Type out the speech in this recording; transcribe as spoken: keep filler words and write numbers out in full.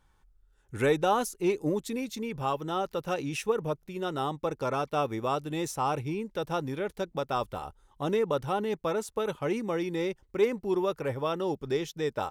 રૈદાસ એ ઊંચ નીચની ભાવના તથા ઈશ્વરભક્તિના નામ પર કરાતા વિવાદને સારહીન તથા નિરર્થક બતાવતા અને બધાને પરસ્પર હળીમળીને પ્રેમપૂર્વક રહેવાનો ઉપદેશ દેતા.